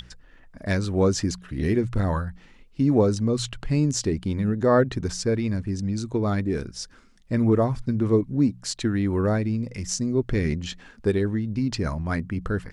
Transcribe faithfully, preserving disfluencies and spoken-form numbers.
As was his creative power, he was most painstaking in regard to the setting of his musical ideas, and would often devote weeks to rewriting a single page that every detail might be perfect.